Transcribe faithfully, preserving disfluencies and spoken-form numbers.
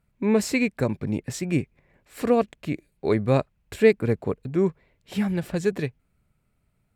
ꯃꯁꯤꯒꯤ ꯀꯝꯄꯅꯤ ꯑꯁꯤꯒꯤ ꯐ꯭ꯔꯣꯗꯀꯤ ꯑꯣꯏꯕ ꯇ꯭ꯔꯦꯛ ꯔꯦꯀꯣꯔꯗ ꯑꯗꯨ ꯌꯥꯝꯅ ꯐꯖꯗ꯭ꯔꯦ꯫